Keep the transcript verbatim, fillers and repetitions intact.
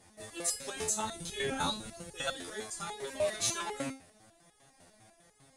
It's playtime here now. They have a great time with all the children.